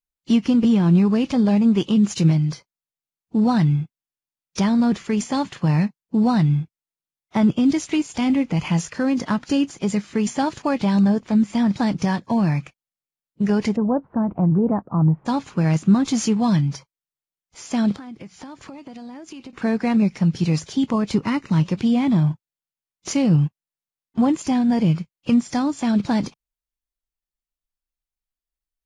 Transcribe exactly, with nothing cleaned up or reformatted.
You can be on your way to learning the instrument. one. Download free software. one. An industry standard that has current updates is a free software download from soundplant dot org. Go to the website and read up on the software as much as you want. Soundplant is software that allows you to program your computer's keyboard to act like a piano. two. Once downloaded, install Soundplant.